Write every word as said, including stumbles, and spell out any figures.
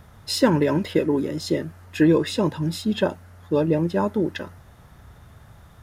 项梁铁路沿线只有向塘西站和梁家渡站。